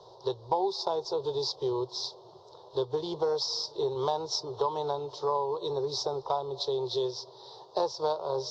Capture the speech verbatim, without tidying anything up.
that both sides of the disputes, the believers in man's dominant role in recent climate changes, as well as